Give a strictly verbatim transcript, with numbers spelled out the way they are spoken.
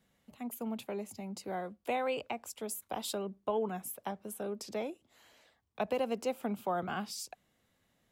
Thanks so much for listening to our very extra special bonus episode today. A bit of a different format.